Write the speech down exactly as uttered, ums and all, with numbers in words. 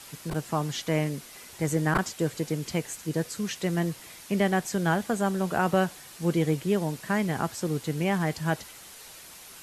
Reform stellen. Der Senat dürfte dem Text wieder zustimmen. In der Nationalversammlung aber, wo die Regierung keine absolute Mehrheit hat,